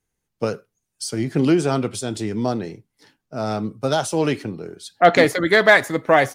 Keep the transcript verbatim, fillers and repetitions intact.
But so you can lose one hundred percent of your money, um, but that's all you can lose. Okay, so we go back to the price